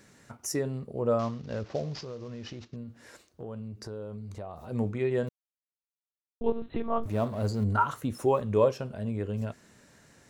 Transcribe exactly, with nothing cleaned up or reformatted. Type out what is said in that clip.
Aktien oder äh, Fonds oder so eine Geschichten und äh, ja, Immobilien. Großes Thema. Wir haben also nach wie vor in Deutschland eine geringe